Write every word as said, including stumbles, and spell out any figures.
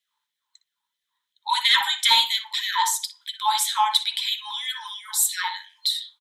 When every day then passed, the boy's heart became more and more silent.